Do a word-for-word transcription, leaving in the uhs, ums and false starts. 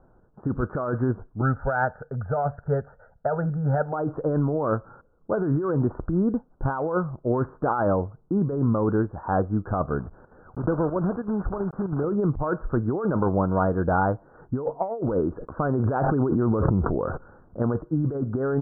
superchargers, roof racks, exhaust kits, L E D headlights, and more. Whether you're into speed, power, or style, eBay Motors has you covered. With over one hundred twenty-two million parts for your number one ride or die, you'll always find exactly what you're looking for. And with eBay Guarantee